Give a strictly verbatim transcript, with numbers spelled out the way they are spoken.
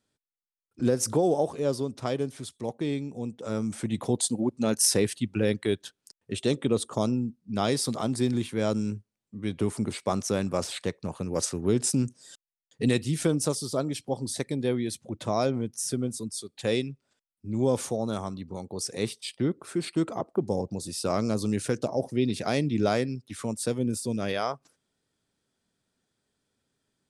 Let's Go, auch eher so 'n Tight End fürs Blocking und, ähm, für die kurzen Routen als Safety Blanket. Ich denke, das kann nice und ansehnlich werden. Wir dürfen gespannt sein, was steckt noch in Russell Wilson. In der Defense hast du's angesprochen, Secondary ist brutal mit Simmons und Surtain. Nur vorne haben die Broncos echt Stück für Stück abgebaut, muss ich sagen. Also, mir fällt da auch wenig ein. Die Line, die Front Seven ist so, na ja.